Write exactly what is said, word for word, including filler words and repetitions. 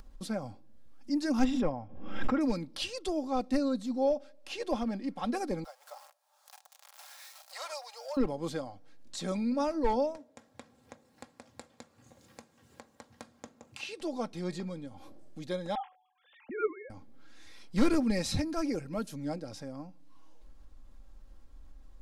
보세요. 인정하시죠? 그러면 기도가 되어지고 기도하면 이 반대가 되는 거 아닙니까? 여러분이 오늘 봐보세요. 정말로 기도가 되어지면요. 문제는요. 여러분의 생각이 얼마나 중요한지 아세요?